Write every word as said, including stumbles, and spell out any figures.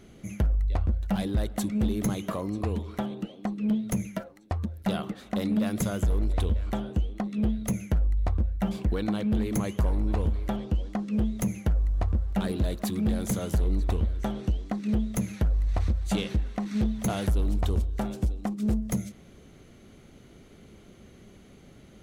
I like to play my Congo, yeah, and dance a zonto. When I play my Congo, I like to dance a zonto, yeah, a zonto.